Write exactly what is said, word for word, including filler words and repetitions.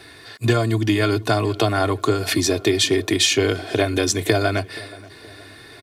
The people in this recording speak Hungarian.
De a nyugdíj előtt álló tanárok fizetését is rendezni kellene.